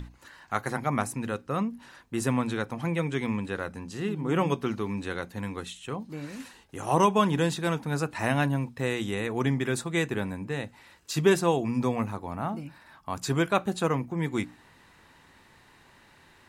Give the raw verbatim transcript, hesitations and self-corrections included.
아까 잠깐 말씀드렸던 미세먼지 같은 환경적인 문제라든지 뭐 이런 것들도 문제가 되는 것이죠. 네. 여러 번 이런 시간을 통해서 다양한 형태의 올인비를 소개해드렸는데 집에서 운동을 하거나 네. 어, 집을 카페처럼 꾸미고 있고